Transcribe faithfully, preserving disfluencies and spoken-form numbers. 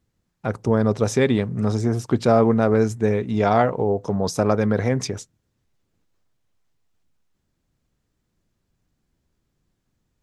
Actúa en otra serie. No sé si has escuchado alguna vez de E R o como sala de emergencias.